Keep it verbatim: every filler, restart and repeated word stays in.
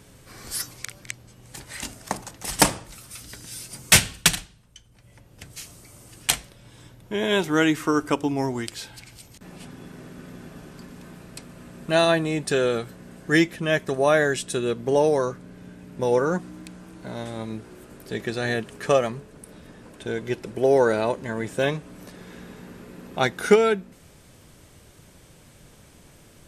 And it's ready for a couple more weeks. Now I need to reconnect the wires to the blower motor um, because I had cut them to get the blower out and everything. I could